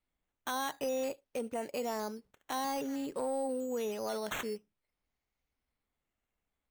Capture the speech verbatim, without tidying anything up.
A, E, en plan, era A, I, O, U, E o algo así.